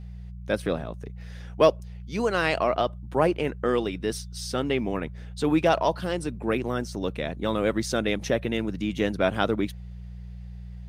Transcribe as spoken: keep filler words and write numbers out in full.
That's really healthy. Well, you and I are up bright and early this Sunday morning, so we got all kinds of great lines to look at. Y'all know every Sunday I'm checking in with the D-Gens about how their week's